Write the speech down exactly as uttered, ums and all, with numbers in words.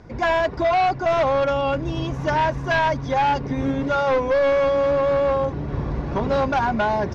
が心にささやくのをこのまま